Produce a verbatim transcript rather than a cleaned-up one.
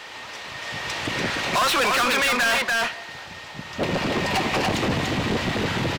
Oswin, come to me, man.